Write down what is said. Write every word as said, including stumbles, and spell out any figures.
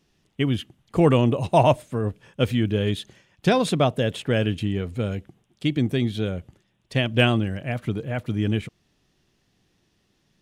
It was cordoned off for a few days. Tell us about that strategy of uh, keeping things uh, tamped down there after the after the initial.